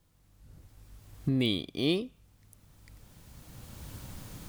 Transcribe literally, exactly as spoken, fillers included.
你